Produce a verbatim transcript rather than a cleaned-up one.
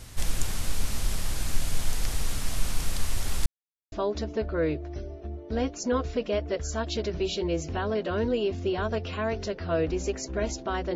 Fault of the group. Let's not forget that such a division is valid only if the other character code is expressed by the